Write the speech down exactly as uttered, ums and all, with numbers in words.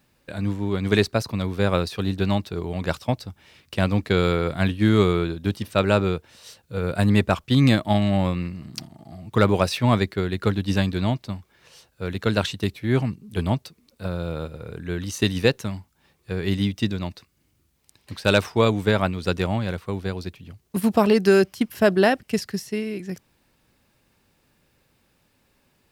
un, nouveau, un nouvel espace qu'on a ouvert sur l'île de Nantes au Hangar trente, qui est un, donc euh, un lieu euh, de type Fab Lab euh, animé par Ping en, en collaboration avec euh, l'école de design de Nantes, euh, l'école d'architecture de Nantes, euh, le lycée Livette euh, et l'I U T de Nantes. Donc c'est à la fois ouvert à nos adhérents et à la fois ouvert aux étudiants. Vous parlez de type Fab Lab, qu'est-ce que c'est exactement ?